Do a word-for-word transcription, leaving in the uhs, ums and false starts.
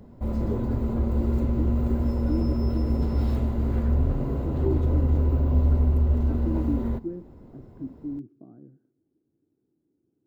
With as consuming fire.